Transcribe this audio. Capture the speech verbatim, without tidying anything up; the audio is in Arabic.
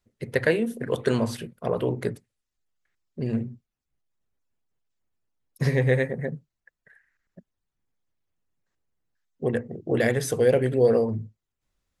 التكيف القط المصري على طول كده. مم. وال- والعيال الصغيرة بيجروا وراهم.